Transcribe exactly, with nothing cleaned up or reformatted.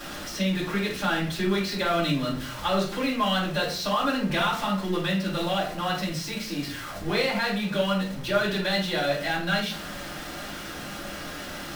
Seeing to cricket fame two weeks ago in England, I was put in mind of that Simon and Garfunkel event of the late nineteen sixties. Where have you gone, Joe DiMaggio, our nation...